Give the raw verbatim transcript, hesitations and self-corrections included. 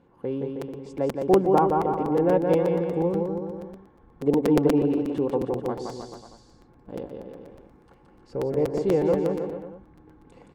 Okay, slide pull back. Tingnan natin kung ganito yung magiging itsura bukas. Ayan. So, let's see, ano?